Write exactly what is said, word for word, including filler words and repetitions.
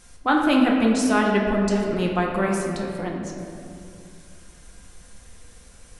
One thing had been decided upon definitely by Grace and her friends.